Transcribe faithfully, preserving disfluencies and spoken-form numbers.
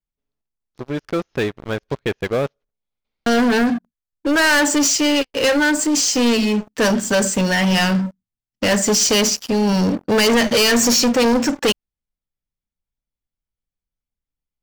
Tudo isso que eu sei, mas por quê? Você gosta? Aham. Não, assisti. Eu não assisti tantos assim, na real. Eu assisti acho que um. Mas eu assisti tem muito tempo.